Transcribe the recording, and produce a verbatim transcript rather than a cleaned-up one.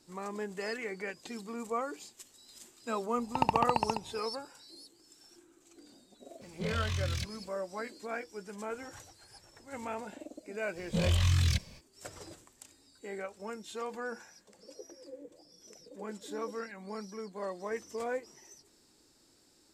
Mom and Daddy, I got two blue bars. No, one blue bar, one silver. And here I got a blue bar white flight with the mother. Come here, Mama. Get out here a second. Here I got one silver, one silver, and one blue bar white flight.